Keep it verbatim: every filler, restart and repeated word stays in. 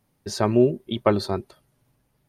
Samu y Palo Santo.